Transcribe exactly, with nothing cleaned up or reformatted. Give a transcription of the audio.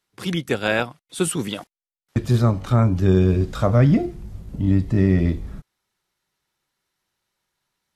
Prix littéraire, se souvient. Il était en train de travailler. Il était